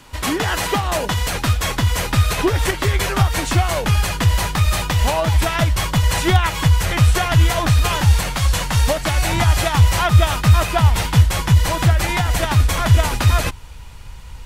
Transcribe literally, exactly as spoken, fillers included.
Let's go! Christian King in the Rockin' Show. Hold tight, Jack, inside the Osman. Hold tight the Aka, Aka, Aka. Hold tight the Aka, Aka, Aka.